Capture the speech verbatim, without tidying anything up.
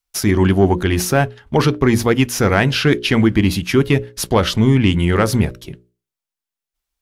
Акселерация рулевого колеса может производиться раньше, чем вы пересечете сплошную линию разметки.